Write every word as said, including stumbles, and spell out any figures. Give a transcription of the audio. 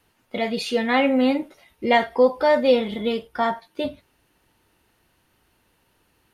Tradicionalment, la coca de recapte